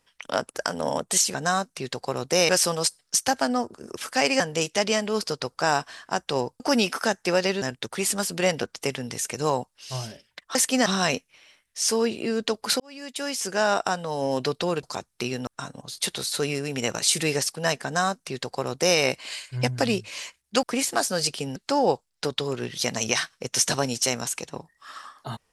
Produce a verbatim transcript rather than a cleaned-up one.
あ、あの、私はなっていうところで、そのススタバの深入りなんでイタリアンローストとか、あと、どこに行くかって言われるようになるとクリスマスブレンドって出るんですけど、はい。好きな、はい。そういうとこ、そういうチョイスが、あの、ドトールとかっていうの、あの、ちょっとそういう意味では種類が少ないかなっていうところで、うんうやっぱり、ん。ど、クリスマスの時期になると、ドトールじゃないや、えっと、スタバに行っちゃいますけど。あ